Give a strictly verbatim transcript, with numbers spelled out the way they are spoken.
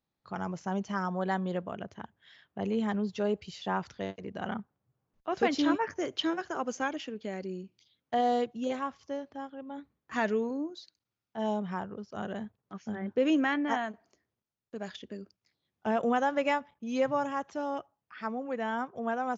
کنم، واسه همین تحملم میره بالاتر، ولی هنوز جای پیشرفت خیلی دارم. آفرین. چند وقت چند وقت آب سرد شروع کردی؟ یه هفته تقریبا. هر روز؟ هر روز آره. آفرین. ببین من ببخشید بگو. اومدم بگم یه بار حتی همون بودم، اومدم از